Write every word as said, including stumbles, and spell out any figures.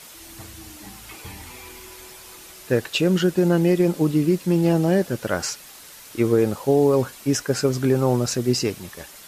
«Так чем же ты намерен удивить меня на этот раз?» И Вейн Хоуэлл искоса взглянул на собеседника.